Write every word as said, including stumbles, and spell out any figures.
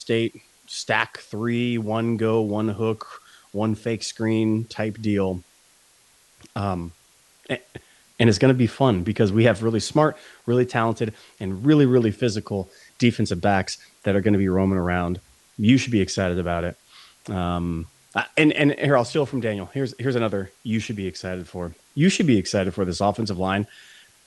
State stack three, one go, one hook, one fake screen type deal. Um, and it's going to be fun because we have really smart, really talented, and really, really physical defensive backs that are going to be roaming around. You should be excited about it. Um, and, and here, I'll steal from Daniel. Here's, here's another you should be excited for. You should be excited for this offensive line